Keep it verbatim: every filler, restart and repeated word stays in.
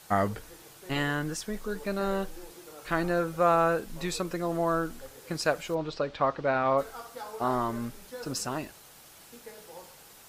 Ab. And this week we're gonna kind of uh, do something a little more conceptual, just like talk about um, some science.